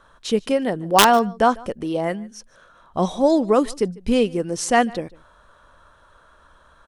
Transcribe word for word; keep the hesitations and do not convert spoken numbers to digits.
chicken and wild duck at the ends, a whole roasted pig in the center.